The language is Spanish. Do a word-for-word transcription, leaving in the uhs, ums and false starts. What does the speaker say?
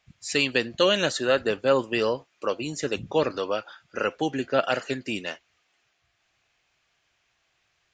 Se inventó en la ciudad de Belleville, provincia de Córdoba, República Argentina.